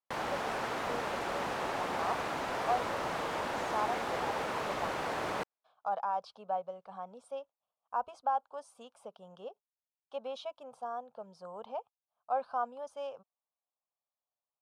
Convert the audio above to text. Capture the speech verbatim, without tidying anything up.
اور آج کی بائبل کہانی سے آپ اس بات کو سیکھ سکیں گے کہ بے شک انسان کمزور ہے اور خامیوں سے